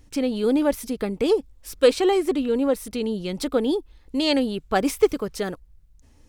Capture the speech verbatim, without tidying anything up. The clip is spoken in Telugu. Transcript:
ఇచ్చిన యూనివర్సిటీ కంటే స్పెషలైజ్డ్ యూనివర్సిటీని ఎంచుకొని నేను ఈ పరిస్థితికొచ్చాను.